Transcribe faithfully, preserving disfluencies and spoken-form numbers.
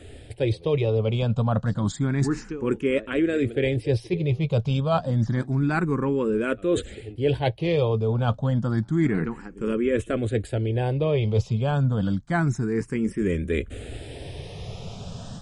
esta historia deberían tomar precauciones porque hay una diferencia significativa entre un largo robo de datos y el hackeo de una cuenta de Twitter. Todavía estamos examinando e investigando el alcance de este incidente.